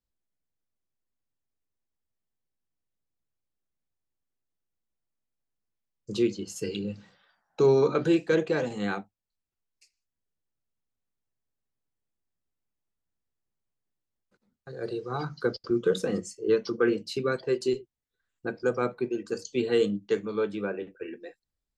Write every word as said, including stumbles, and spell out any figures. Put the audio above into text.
जी जी, सही है। तो अभी कर क्या रहे हैं आप? अरे वाह, कंप्यूटर साइंस है, यह तो बड़ी अच्छी बात है जी। मतलब आपकी दिलचस्पी है इन टेक्नोलॉजी वाले फील्ड में।